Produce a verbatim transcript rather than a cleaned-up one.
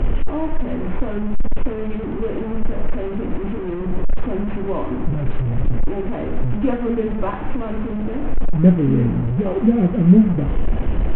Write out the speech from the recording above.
Okay, so, so you were in September until you were twenty-one? That's right. Okay. Did you ever move back to Antigua? Never really. Yeah, yeah, I moved back.